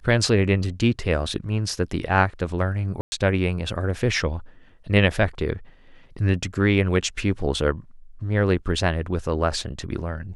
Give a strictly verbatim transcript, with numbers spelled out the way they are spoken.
Translated into details, it means that the act of learning or studying is artificial and ineffective in the degree in which pupils are merely presented with a lesson to be learned.